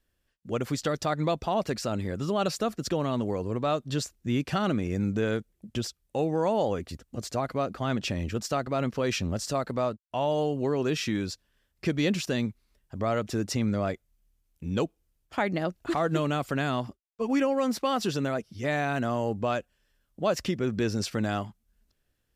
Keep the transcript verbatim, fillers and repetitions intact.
What if we start talking about politics on here? There's a lot of stuff that's going on in the world. What about just the economy and the just overall? Like, let's talk about climate change. Let's talk about inflation. Let's talk about all world issues. Could be interesting. I brought it up to the team. And they're like, nope. Hard no. Hard no, not for now. But we don't run sponsors. And they're like, yeah, I know, but let's keep it a business for now.